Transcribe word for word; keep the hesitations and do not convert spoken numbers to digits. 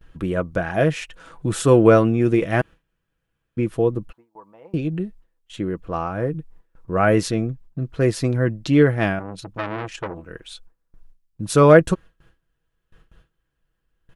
be abashed, who so well knew the answer before the plea were made, she replied, rising and placing her dear hands upon my shoulders. And so I took